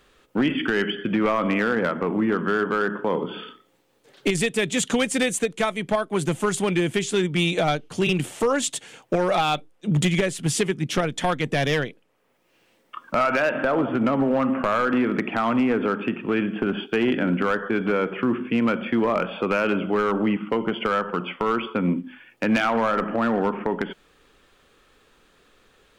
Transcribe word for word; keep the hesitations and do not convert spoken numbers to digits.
reef scrapes to do out in the area, but we are very, very close. Is it uh, just coincidence that Coffey Park was the first one to officially be uh, cleaned first, or uh, did you guys specifically try to target that area? Uh, that that was the number one priority of the county as articulated to the state and directed uh, through FEMA to us. So that is where we focused our efforts first, and, and now we're at a point where we're focused